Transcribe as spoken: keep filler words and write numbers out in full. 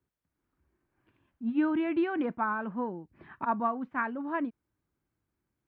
यो radio Nepal हो। अब उसाल्नु भने